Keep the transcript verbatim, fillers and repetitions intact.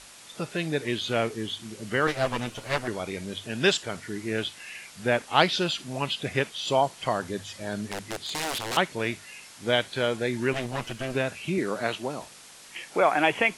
The thing that is uh, is very evident to everybody in this in this country is that ISIS wants to hit soft targets, and it seems likely that uh, they really want to do that here as well. Well, and I think